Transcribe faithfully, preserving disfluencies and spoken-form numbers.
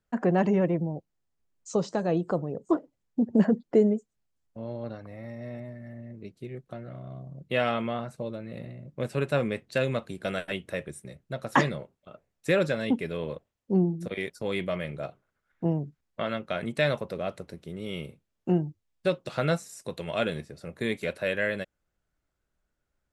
なくなるよりも、そうしたがいいかもよ。なんてね。そうだね。できるかな。いやー、まあそうだね。それ多分めっちゃうまくいかないタイプですね。なんかそういうの、ゼロじゃないけど、うん、そういう、そういう場面が。うん、まあなんか似たようなことがあったときに、うん、ちょっと話すこともあるんですよ。その空気が耐えられない。